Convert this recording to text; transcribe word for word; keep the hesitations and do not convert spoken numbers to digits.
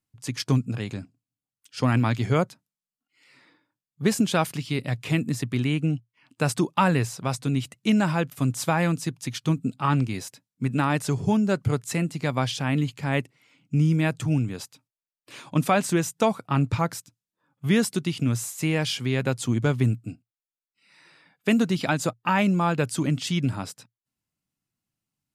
siebzig-Stunden-Regel. Schon einmal gehört? Wissenschaftliche Erkenntnisse belegen, dass du alles, was du nicht innerhalb von zweiundsiebzig Stunden angehst, mit nahezu hundertprozentiger Wahrscheinlichkeit nie mehr tun wirst. Und falls du es doch anpackst, wirst du dich nur sehr schwer dazu überwinden. Wenn du dich also einmal dazu entschieden hast,